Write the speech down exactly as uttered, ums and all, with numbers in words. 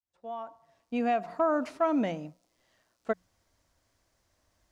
what you have heard from me.